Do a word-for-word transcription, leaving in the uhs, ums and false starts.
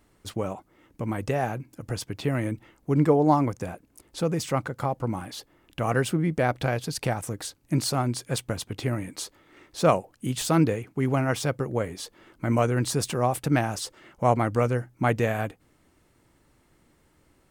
as well. But my dad, a Presbyterian, wouldn't go along with that, so they struck a compromise. Daughters would be baptized as Catholics and sons as Presbyterians. So, each Sunday, we went our separate ways, my mother and sister off to Mass, while my brother, my dad,